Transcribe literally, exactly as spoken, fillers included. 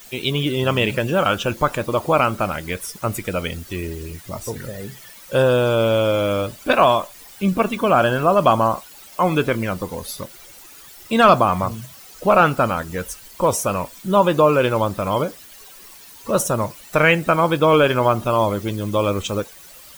in, in America in generale c'è il pacchetto da quaranta nuggets anziché da venti classico. Okay. Eh, però in particolare nell'Alabama ha un determinato costo. In Alabama mm. quaranta nuggets costano nove dollari e novantanove, costano trentanove dollari e novantanove, quindi un dollaro